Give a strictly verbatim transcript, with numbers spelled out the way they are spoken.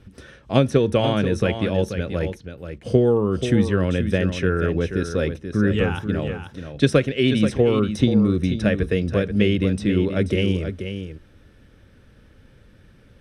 Until Dawn Until is like Dawn the ultimate like, the like, ultimate, like horror, choose your own adventure, adventure with this like with this, group yeah, of you know, yeah. you know just like an eighties like horror eighties teen horror movie teen type of thing, but made into a game. A game.